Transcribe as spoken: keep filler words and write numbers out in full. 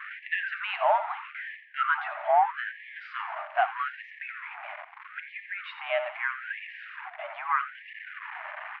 To me only. Unto all this, so that love is weary, when you reach the end of your life, and you are living